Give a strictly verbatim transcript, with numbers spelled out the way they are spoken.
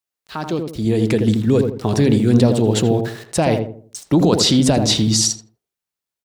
他就提了一个理论，哦，这个理论叫做说，在如果七战七死，